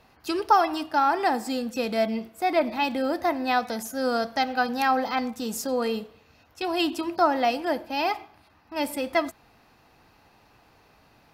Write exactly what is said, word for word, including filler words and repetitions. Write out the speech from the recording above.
Chúng tôi như có nợ duyên trời định, gia đình hai đứa thân nhau từ xưa, toàn gọi nhau là anh chị Xùi. Trong khi chúng tôi lấy người khác, nghệ sĩ tâm